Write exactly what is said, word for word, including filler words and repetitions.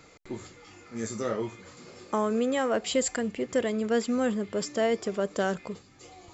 а у меня вообще с компьютера невозможно поставить аватарку